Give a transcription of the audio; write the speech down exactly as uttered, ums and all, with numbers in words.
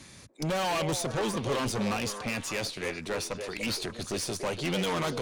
No, I was supposed to put on some nice pants yesterday to dress up for Easter, because this is like, even though we're not